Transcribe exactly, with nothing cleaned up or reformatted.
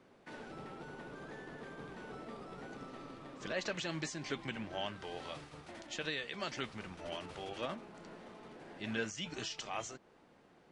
Vielleicht habe ich noch ein bisschen Glück mit dem Hornbohrer. Ich hatte ja immer Glück mit dem Hornbohrer. In der Siegesstraße